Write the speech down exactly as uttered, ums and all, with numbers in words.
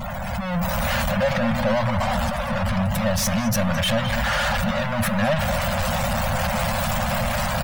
ولكن التوافق في الاتجاه السليم زي ما انت شايف، لانه في النهايه